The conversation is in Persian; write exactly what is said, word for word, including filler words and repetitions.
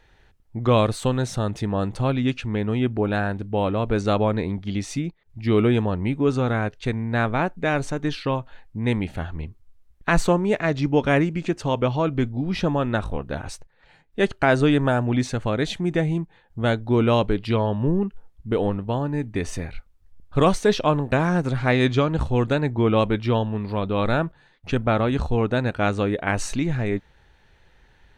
گارسون سانتیمانتال یک منوی بلند بالا به زبان انگلیسی جلویمان میگذارد که نود درصدش را نمیفهمیم. اسامی عجیب و غریبی که تا به حال به گوشمان نخورده است. یک غذای معمولی سفارش میدهیم و گلاب جامون به عنوان دسر. راستش آنقدر هیجان خوردن گلاب جامون را دارم که برای خوردن غذای اصلی هیجان